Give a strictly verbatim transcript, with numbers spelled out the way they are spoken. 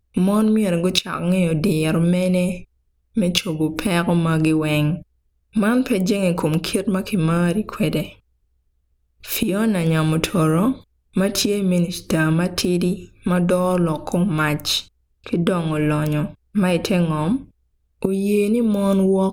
Mon myero gucak ngeo diro mene me cobo peko magi weng. Man pe jami i kom kit ma kimaro kwede. Fiona Nyamutoro ma tye minista matidi ma doro loko mac ki dongo lonyo ma ite ngom oye ni mon wok